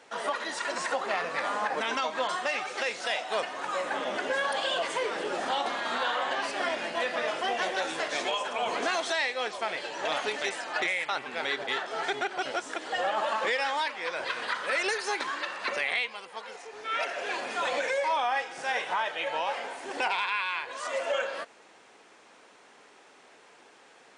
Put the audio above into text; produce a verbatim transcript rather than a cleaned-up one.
Fuck this, get the fuck out of here. No, no, go on. Please, please, say it. Go. No, say it. Go, it's funny. I think it's his son, maybe. He don't like it, look. He looks like it. Say, hey, motherfuckers. Alright, say, hi, big boy.